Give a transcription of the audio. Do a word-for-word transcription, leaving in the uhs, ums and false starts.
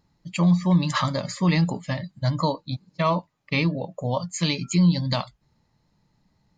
中苏民航的苏联股份能够移交给我国自力经营的